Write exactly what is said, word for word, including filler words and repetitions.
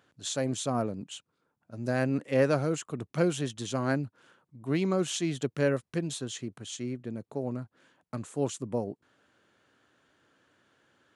the same silence. And then, ere the host could oppose his design, Grimo seized a pair of pincers he perceived in a corner and forced the bolt.